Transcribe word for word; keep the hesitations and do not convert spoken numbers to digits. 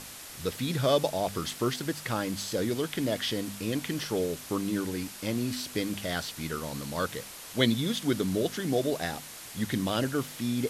The Feed Hub offers first-of-its-kind cellular connection and control for nearly any spin cast feeder on the market. When used with the Moultrie mobile app, you can monitor feed